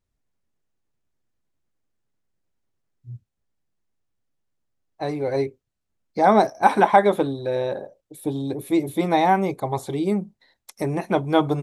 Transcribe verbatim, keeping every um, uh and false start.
ايوه ايوه. يا عم احلى حاجه في ال في ال في فينا يعني كمصريين، ان احنا بن-